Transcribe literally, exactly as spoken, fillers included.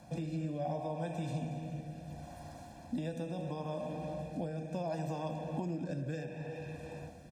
وعظمته ليتدبر ويتعظ أولو الألباب.